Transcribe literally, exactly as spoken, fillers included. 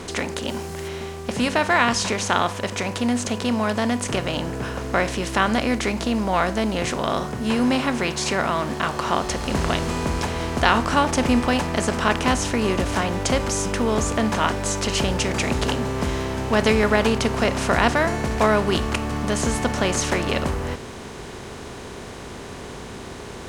drinking. If you've ever asked yourself if drinking is taking more than it's giving, or if you've found that you're drinking more than usual, you may have reached your own alcohol tipping point. The Alcohol Tipping Point is a podcast for you to find tips, tools, and thoughts to change your drinking. Whether you're ready to quit forever or a week, this is the place for you.